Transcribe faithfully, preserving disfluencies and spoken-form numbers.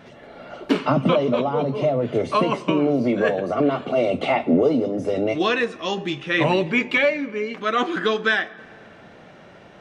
I played a lot of characters, sixty oh, movie shit. roles. I'm not playing Cat Williams in there. What is O B K B? O B K B. But I'm gonna go back.